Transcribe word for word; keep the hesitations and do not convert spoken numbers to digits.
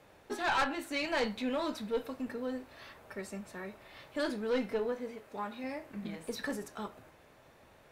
Sorry, I've been saying that Juno looks really fucking good with cursing. Sorry, he looks really good with his blonde hair. Mm-hmm. Yes, it's because it's up.